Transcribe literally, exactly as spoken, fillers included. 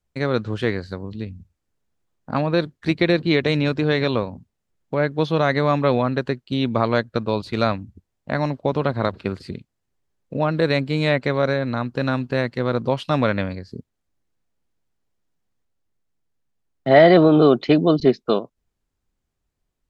একেবারে ধসে গেছে বুঝলি। আমাদের ক্রিকেটের কি এটাই নিয়তি হয়ে গেল? কয়েক বছর আগেও আমরা ওয়ানডেতে কি ভালো একটা দল ছিলাম, এখন কতটা খারাপ খেলছি। ওয়ানডে র্যাঙ্কিং এ একেবারে নামতে নামতে একেবারে দশ নম্বরে নেমে গেছি। হ্যাঁ রে বন্ধু, ঠিক বলছিস তো।